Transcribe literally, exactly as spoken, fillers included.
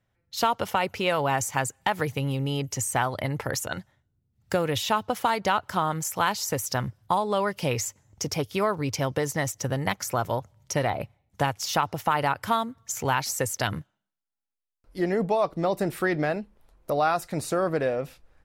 Shopify P O S has everything you need to sell in person. Go to shopify.com slash system, all lowercase, to take your retail business to the next level today. That's shopify.com slash system. Your new book, Milton Friedman, The Last Conservative,